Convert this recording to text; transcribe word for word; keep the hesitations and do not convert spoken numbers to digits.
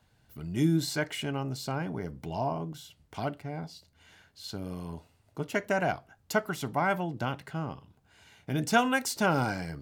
a news section on the site. We have blogs, podcasts. So go check that out. tucker survival dot com. And until next time,